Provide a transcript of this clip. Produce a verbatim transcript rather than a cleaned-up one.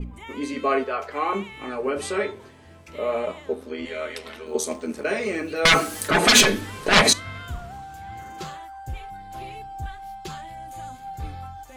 easy body dot com on our website. Uh, hopefully uh, you'll learn a little something today, and uh, go fishing. Thanks.